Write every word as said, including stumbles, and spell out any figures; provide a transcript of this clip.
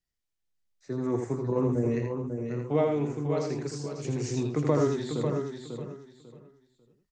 Si on joue au football, mais le problème au football, c'est que je, je ne peux pas le jouer seul.